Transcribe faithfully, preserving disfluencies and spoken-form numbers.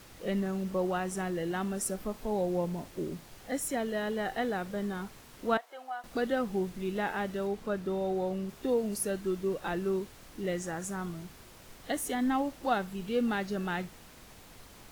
ene ŋu be woazã le lãmesẽfefewɔwɔ me o. Esia le ale elabena woate ŋu akpe ɖe hoʋlila aɖewo ƒe dɔwɔwɔ ŋu to ŋusẽdodo alo le zazã me. Esia na wokpɔa viɖe madzemadze